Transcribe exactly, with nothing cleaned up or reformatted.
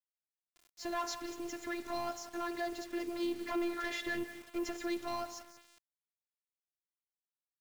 So that's split into three parts, and I'm going to split me becoming a Christian into three parts.